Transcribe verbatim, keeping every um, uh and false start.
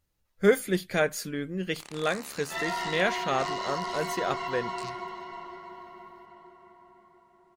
Höflichkeitslügen richten langfristig mehr Schaden an, als sie abwenden.